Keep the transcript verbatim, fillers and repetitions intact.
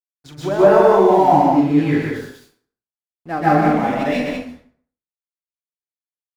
is well along in years. Now, now you might think,